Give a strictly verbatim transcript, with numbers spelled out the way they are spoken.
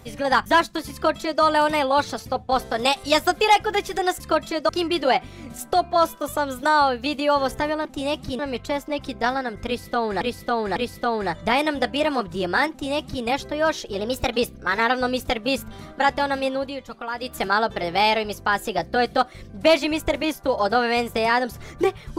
izgleda. Zašto si skočio dole, ona je loša sto posto. Ne, ja sam ti rekao da će da nas skočio dole. Kim biduje, sto posto sam znao, vidi ovo, stavila ti neki, nam je čest neki, dala nam tri stona, tri stona, tri stona. Daje nam da biramo dijamanti neki, nešto još, ili mister Beast, ma naravno mister Beast, brate, on nam je nudio čokoladice malo pred, veruj mi, spasi ga, to je to. Beži mister Beastu od ove Wednesday Addams, ne,